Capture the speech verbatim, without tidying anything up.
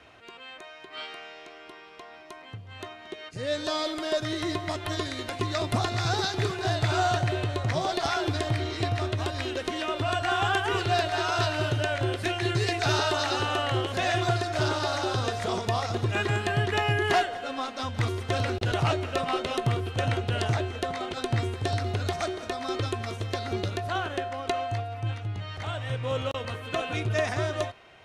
हे लाल मेरी पत रखियो भला झूलेलाल, हो लाल मेरी पत रखियो भला झूलेलाल, जिंदगी दा सेवल दा शोभात हक दमादा मस्त कलंदर, हक दमादा मस्त कलंदर, हक दमादा मस्त कलंदर, हक दमादा मस्त कलंदर। सारे बोलो सारे बोलो मस्त पीते हैं